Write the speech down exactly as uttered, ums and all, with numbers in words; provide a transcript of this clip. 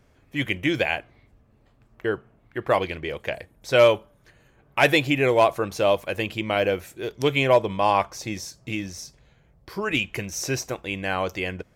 if you can do that, you're you're probably going to be okay. So I think he did a lot for himself. I think he might have, looking at all the mocks, he's he's pretty consistently now at the end